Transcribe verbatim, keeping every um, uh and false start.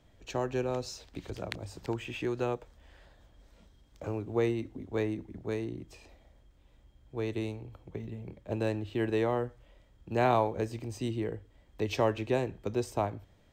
charge at us because I have my Satoshi shield up. And we wait, we wait, we wait, waiting, waiting, and then here they are. Now, as you can see here, they charge again, but this time